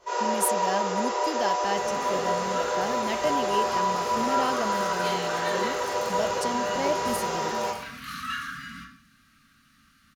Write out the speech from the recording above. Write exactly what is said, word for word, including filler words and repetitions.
ಉಣಿಸಿದ ಮೃತ್ಯುದಾತ ಚಿತ್ರದ ಮೂಲಕ ನಟನೆಗೆ ತಮ್ಮ ಪುನರಾಗಮನವನ್ನು ಮಾಡಲು ಬಚ್ಚನ್ ಪ್ರಯತ್ನಿಸಿದರು.